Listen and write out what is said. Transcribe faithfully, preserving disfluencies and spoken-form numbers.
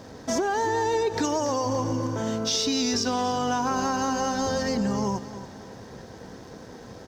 She's all I